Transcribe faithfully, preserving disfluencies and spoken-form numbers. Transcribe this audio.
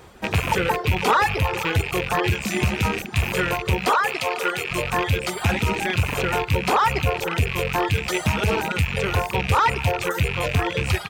Turco Mud, Turco Crazy, Turco Mud, Turco Crazy, alle Krise, Turco Mud, Turco Crazy, Turco Mud, Turco Crazy.